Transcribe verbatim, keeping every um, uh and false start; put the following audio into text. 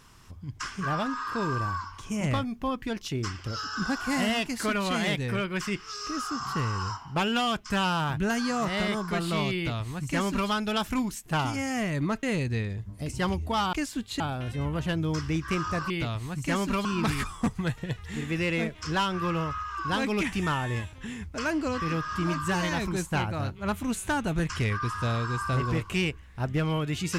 Lava ancora. Chi è? Un po', un po' più al centro. Ma che, eccolo, che succede? Eccolo così. Che succede? Ballotta. Blaiotta, eccoci. Non ballotta. Ma stiamo che provando la frusta. Chi è? Ma che vede? E siamo qua. Che succede? Ah, stiamo facendo dei tentativi. Ma stiamo provando. Ma come? Per vedere ma... l'angolo. L'angolo che... ottimale ma l'angolo per ottimizzare la frustata. Ma la frustata perché questa, questa perché abbiamo deciso